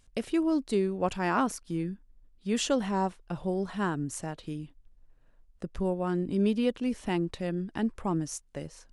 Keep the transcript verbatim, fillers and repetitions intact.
"If you will do what I ask you, you shall have a whole ham," said he. The poor one immediately thanked him and promised this.